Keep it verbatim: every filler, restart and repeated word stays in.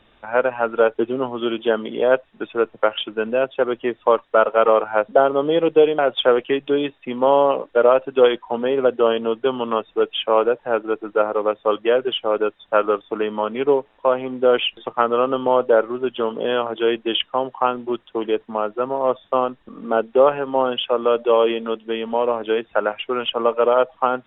هر حضرت بدون حضور جمعیت به صورت پخش زنده از شبکه فارس برقرار هست. برنامه‌ای رو داریم از شبکه دوی سیما، قرائت دعای کمیل و دعای ندبه مناسبت شهادت حضرت زهرا و سالگرد شهادت سردار سلیمانی رو خواهیم داشت. سخنران ما در روز جمعه حاجی دشکام خواهند بود، تولیت معظم آستان. مداح ما انشالله دعای ندبه ما رو حاجی سلحشور انشالله قرائت خواهند